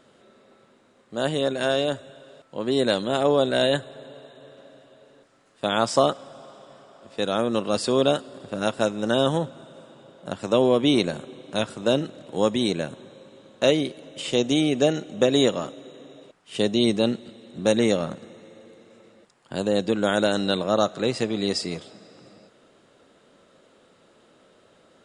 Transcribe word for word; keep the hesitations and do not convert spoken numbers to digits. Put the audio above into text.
ما هي الآية؟ وبيلا ما أول الآية؟ فعصى فرعون الرسول فأخذناه أخذا وبيلا، أخذا وبيلا أي شديدا بليغا، شديدا بليغا. هذا يدل على أن الغرق ليس باليسير.